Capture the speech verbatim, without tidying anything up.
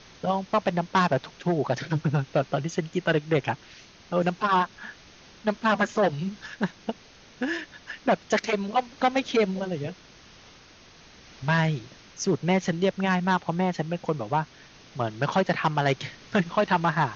ต้องต้องเป็นน้ำปลาแบบถูกๆอะตอนตอนที่ฉันกินตอนเด็กๆอะเออน้ำปลาน้ำปลาผสมแบบจะเค็มก็ก็ไม่เค็มอะไรอย่างเงี้ยไม่สูตรแม่ฉันเรียบง่ายมากเพราะแม่ฉันเป็นคนแบบว่าเหมือนไม่ค่อยจะทำอะไรไม่ค่อยทำอาหาร